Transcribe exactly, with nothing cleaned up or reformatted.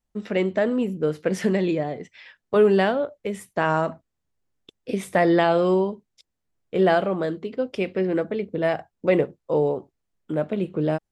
enfrentan mis dos personalidades. Por un lado está, está el lado, el lado romántico, que pues una película, bueno, o una película